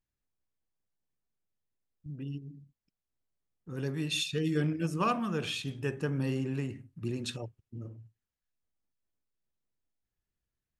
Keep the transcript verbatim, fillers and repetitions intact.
Bir, öyle bir şey yönünüz var mıdır? Şiddete meyilli bilinçaltında.